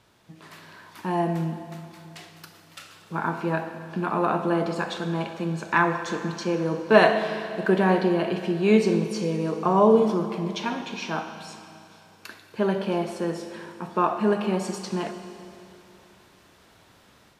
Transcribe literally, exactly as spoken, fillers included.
Um, what have you, not a lot of ladies actually make things out of material, but a good idea if you're using material, always look in the charity shops. Pillowcases, I've bought pillowcases to make